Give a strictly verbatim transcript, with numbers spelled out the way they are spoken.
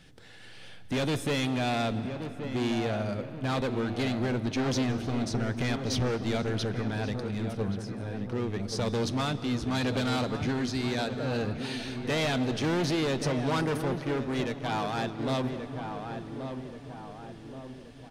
The other thing, um, the, uh, now that we're getting rid of the Jersey influence in our campus herd, the udders are dramatically influenced, uh, improving. So those Monties might have been out of a Jersey. Uh, uh, damn, the Jersey, it's a wonderful pure breed of cow. I love